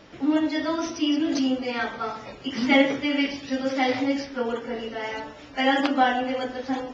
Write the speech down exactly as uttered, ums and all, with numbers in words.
ਹੁਣ ਜਦੋਂ ਉਸ ਚੀਜ਼ ਨੂੰ ਜੀਂਦੇ ਹਾਂ ਆਪਾਂ ਇੱਕ ਸੈਲਫ ਦੇ ਵਿੱਚ, ਜਦੋਂ ਸੈਲਫ ਨੂੰ ਐਕਸਪਲੋਰ ਕਰੀਦਾ ਆ, ਪਹਿਲਾਂ ਗੁਰਬਾਣੀ ਦੇ ਮਤਲਬ ਸਾਨੂੰ